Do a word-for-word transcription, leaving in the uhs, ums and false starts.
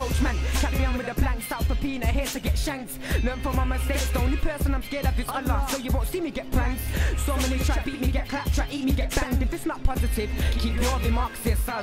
Man, carry on with the plank, South Papina here to get shanked. Learn from my mistakes, the only person I'm scared of is Allah. So you won't see me get pranked. So many try beat me, get clapped, try eat me, get banged. If it's not positive, keep your remarks to yourself.